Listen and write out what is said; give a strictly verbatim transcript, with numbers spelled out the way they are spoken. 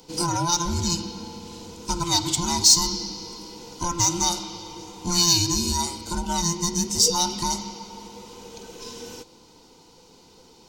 Orang-orang ini pernah bicara sen, padahal ini ya karena itu Islam kan.